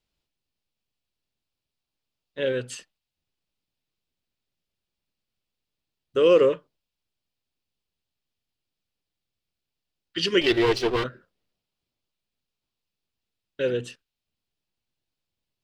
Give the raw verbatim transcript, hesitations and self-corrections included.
Evet. Doğru. Gücü mü geliyor acaba? Evet.